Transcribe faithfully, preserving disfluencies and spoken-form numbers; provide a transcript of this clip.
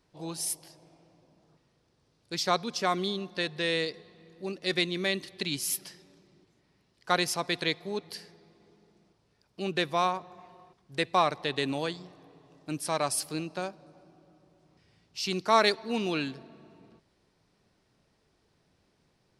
August își aduce aminte de un eveniment trist care s-a petrecut undeva departe de noi, în Țara Sfântă, și în care unul